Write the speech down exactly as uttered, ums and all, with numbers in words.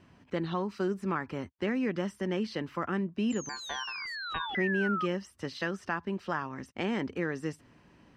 Then Whole Foods Market. They're your destination for unbeatable premium gifts to show-stopping flowers and irresistible